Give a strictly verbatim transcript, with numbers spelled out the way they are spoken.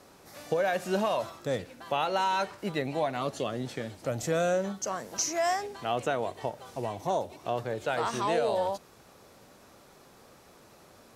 回来之后，对，把它拉一点过来，然后转一圈，转圈，转圈，然后再往后，往后 ，OK， 再一次六。